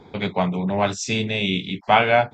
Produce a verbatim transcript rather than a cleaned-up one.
que cuando uno va al cine y, y paga,